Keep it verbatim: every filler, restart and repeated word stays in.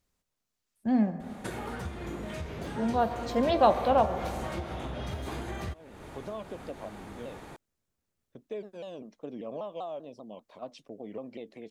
음, 뭔가 재미가 없더라고. 고등학교 때 봤는데 그때는 그래도 영화관에서 막 다 같이 보고 이런 게 되게